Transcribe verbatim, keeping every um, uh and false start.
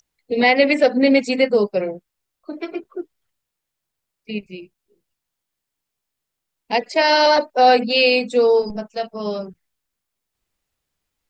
तो मैंने भी सपने में जीते दो करोड़। जी जी। अच्छा, अ, ये जो मतलब